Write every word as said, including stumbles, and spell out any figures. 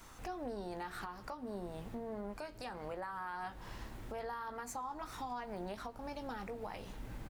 ก็มีนะคะก็มีอืมก็อย่างเวลาเวลามาซ้อมละครอย่างนี้เขาก็ไม่ได้มาด้วย